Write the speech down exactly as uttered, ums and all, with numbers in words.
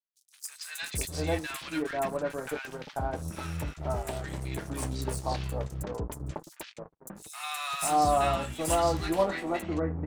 And then you can see it now whenever I hit the red pad, uh, the green meter pops up. So, uh, so now you want to select the right